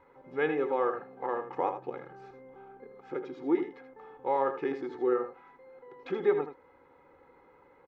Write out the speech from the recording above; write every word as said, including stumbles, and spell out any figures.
Many of our, our crop plants, such as wheat, are cases where two different